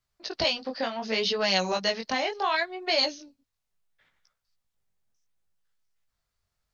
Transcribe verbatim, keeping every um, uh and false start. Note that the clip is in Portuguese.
Muito tempo que eu não vejo ela. Deve estar enorme mesmo.